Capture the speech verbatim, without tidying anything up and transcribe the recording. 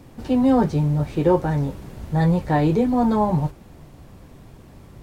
明神の広場に何か入れ物を持って